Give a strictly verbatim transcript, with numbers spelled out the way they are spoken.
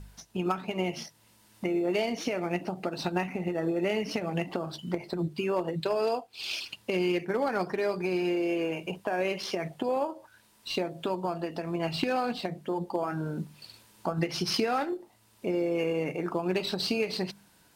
imágenes de violencia, con estos personajes de la violencia, con estos destructivos de todo. Eh, pero bueno, creo que esta vez se actuó, se actuó con determinación, se actuó con, con decisión. Eh, el Congreso sigue